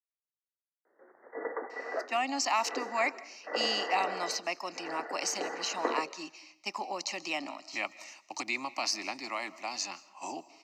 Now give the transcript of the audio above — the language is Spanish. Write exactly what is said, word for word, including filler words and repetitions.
Join us after work y um, nós vai continuar com a celebração aqui até com oito da noite. Yeah. Pagka di mapas dilan di Royal Plaza. Hope.